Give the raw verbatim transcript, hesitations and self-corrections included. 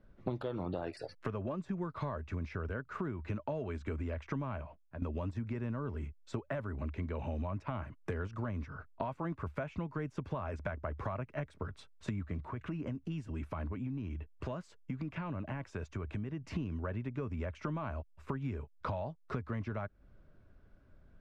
Încă nu, da, exact. For the ones who work hard to ensure their crew can always go the extra mile, and the ones who get in early so everyone can go home on time, there's Grainger, offering professional-grade supplies backed by product experts so you can quickly and easily find what you need. Plus, you can count on access to a committed team ready to go the extra mile for you. Call, click Grainger dot com.